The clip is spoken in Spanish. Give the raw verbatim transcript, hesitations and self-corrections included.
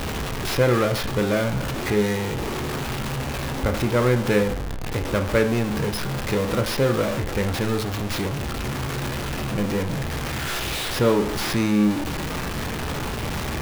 células, ¿verdad?, que prácticamente están pendientes que otras células estén haciendo su función, ¿me entiendes? So, si